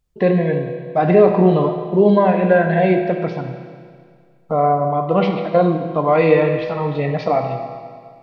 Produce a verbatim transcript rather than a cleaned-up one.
ترم منه. بعد كده كورونا بقى، كورونا الى نهايه ثالثه سنه. فما عندناش الحاجه الطبيعيه يعني في ثانوي زي الناس العاديه.